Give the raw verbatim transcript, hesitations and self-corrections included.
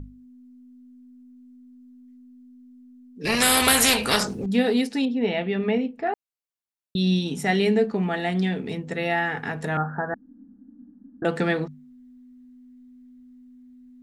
No, más bien, cos- yo, yo estoy en ingeniería biomédica y saliendo como al año entré a, a trabajar a lo que me gusta.